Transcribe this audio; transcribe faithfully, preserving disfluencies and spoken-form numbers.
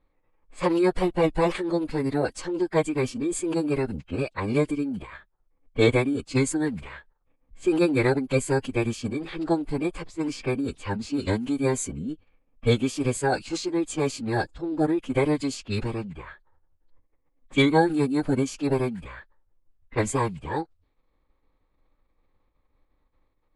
삼이오 팔팔팔 항공편으로 청두까지 가시는 승객 여러분께 알려드립니다. 대단히 죄송합니다. 승객 여러분께서 기다리시는 항공편의 탑승 시간이 잠시 연기되었으니 대기실에서 휴식을 취하시며 통보를 기다려주시기 바랍니다. 즐거운 연휴 보내시기 바랍니다. 감사합니다.